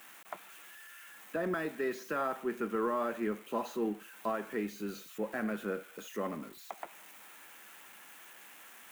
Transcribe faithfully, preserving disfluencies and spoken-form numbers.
They made their start with a variety of Plossl eyepieces for amateur astronomers.